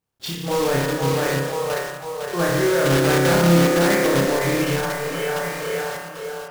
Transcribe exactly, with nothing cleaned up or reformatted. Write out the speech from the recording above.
Keep more like, more like, more like, more like, like you're like, like I'm